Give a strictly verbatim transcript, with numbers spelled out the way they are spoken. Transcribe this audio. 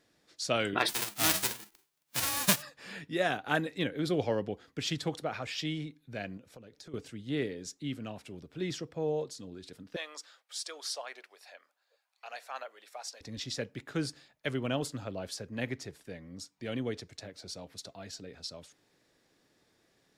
So, yeah, and you know, it was all horrible. But she talked about how she then, for like two or three years, even after all the police reports and all these different things, still sided with him. And I found that really fascinating. And she said because everyone else in her life said negative things, the only way to protect herself was to isolate herself.